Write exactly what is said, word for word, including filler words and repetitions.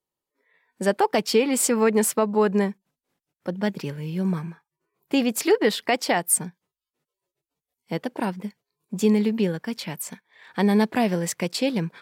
Зато качели сегодня свободны, — подбодрила ее мама. Ты ведь любишь качаться? Это правда. Дина любила качаться. Она направилась к качелям,